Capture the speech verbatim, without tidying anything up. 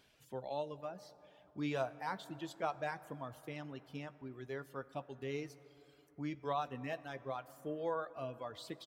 for all of us. We uh, actually just got back from our family camp. We were there for a couple days. We brought, Annette and I brought four of our six